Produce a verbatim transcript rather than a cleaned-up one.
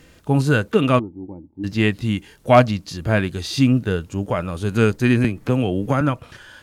公司的更高的主管直接替呱吉指派了一个新的主管哦，所以这这件事情跟我无关哦。